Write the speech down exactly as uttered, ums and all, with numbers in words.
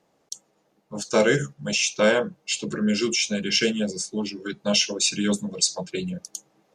Во-вторых, мы считаем, что промежуточное решение заслуживает нашего серьезного рассмотрения.